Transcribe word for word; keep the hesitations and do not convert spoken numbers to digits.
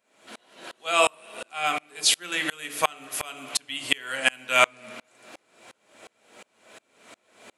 Well, um, it's really, really fun, fun to be here, and um,